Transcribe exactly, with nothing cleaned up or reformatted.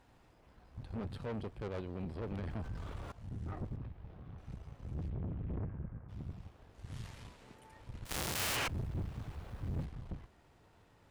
저는 처음 접해가지고 무섭네요.